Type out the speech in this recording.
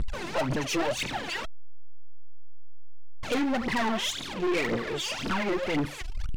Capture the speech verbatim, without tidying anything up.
of the judgment. In the past years, I have been